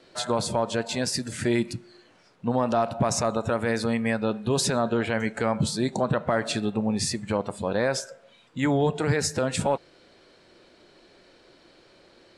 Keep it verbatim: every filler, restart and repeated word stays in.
do asfalto já tinha sido feito no mandato passado através de uma emenda do senador Jaime Campos e contrapartida do município de Alta Floresta, e o outro restante falta.